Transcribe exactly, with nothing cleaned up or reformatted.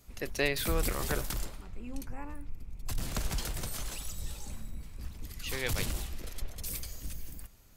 Te, te sube otro, claro. Maté un cara. Llegué para ahí.